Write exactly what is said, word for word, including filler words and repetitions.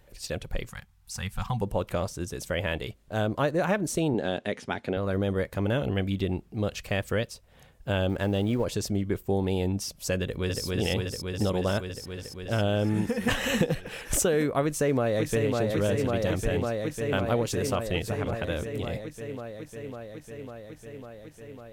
because you don't have to pay for it. So for humble podcasters, it's very handy. Um, I, I haven't seen uh, Ex Machina. I remember it coming out, and I remember you didn't much care for it. Um, and then you watched this movie before me and said that it was, it was, you know, it was not all that. It was, it was, um, so I would say my expectations were relatively dampened. Um, I watched it this afternoon, so I haven't had a, you know.